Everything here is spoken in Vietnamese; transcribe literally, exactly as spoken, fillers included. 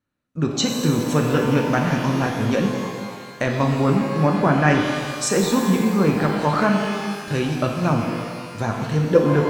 được trích từ phần lợi nhuận bán hàng online của Nhẫn. Em mong muốn món quà này sẽ giúp những người gặp khó khăn thấy ấm lòng và có thêm động lực